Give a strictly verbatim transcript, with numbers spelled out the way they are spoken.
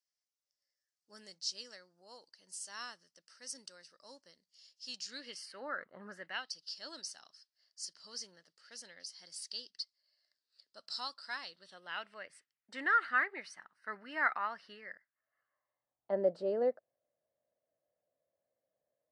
When the jailer woke and saw that the prison doors were open, he drew his sword and was about to kill himself, supposing that the prisoners had escaped. But Paul cried with a loud voice, "Do not harm yourself, for we are all here." And the jailer